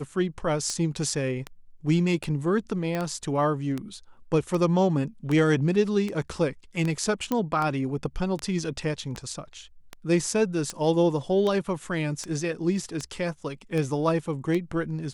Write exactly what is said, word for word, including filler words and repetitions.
The Free Press seemed to say, "We may convert the mass to our views, but for the moment we are admittedly a clique, an exceptional body with the penalties attaching to such." They said this although the whole life of France is at least as Catholic as the life of Great Britain is